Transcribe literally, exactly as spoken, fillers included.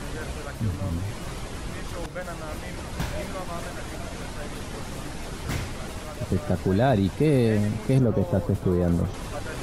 בדרך של הקיונות. מישהו בין המאמנים, אם לא המאמן הכי טוב של Espectacular. ¿Y qué, qué es lo que estás estudiando?